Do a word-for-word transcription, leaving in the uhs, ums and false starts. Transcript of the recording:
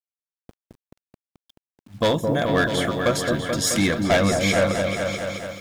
Both networks requested to see a pilot show.